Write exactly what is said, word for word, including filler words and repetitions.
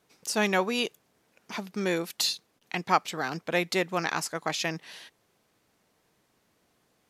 So I know we have moved and popped around, but I did want to ask a question.